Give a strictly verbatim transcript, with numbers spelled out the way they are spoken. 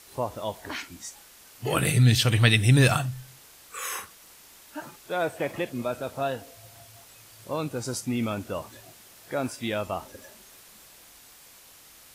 Pforte aufgespießt. Boah, der Himmel, schaut euch mal den Himmel an. Da ist der Klippenwasserfall. Und es ist niemand dort. Ganz wie erwartet.